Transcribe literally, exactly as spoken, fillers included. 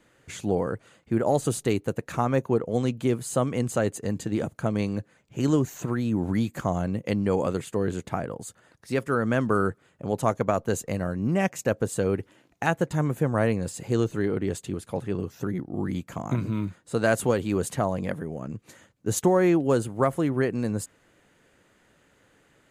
lore. He would also state that the comic would only give some insights into the upcoming Halo three recon and no other stories or titles. Because you have to remember, and we'll talk about this in our next episode, at the time of him writing this, Halo three O D S T was called Halo three Recon. Mm-hmm. So that's what he was telling everyone. The story was roughly written in the